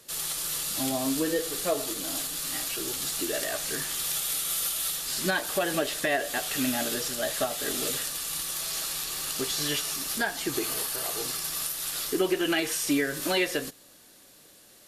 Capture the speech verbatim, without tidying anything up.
along with it, but probably not. Actually, we'll just do that after. There's not quite as much fat coming out of this as I thought there would, which is just not too big of a problem. It'll get a nice sear. And like I said,